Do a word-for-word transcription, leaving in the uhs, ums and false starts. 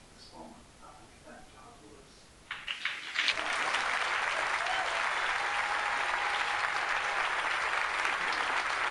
this moment. I think that John Lewis.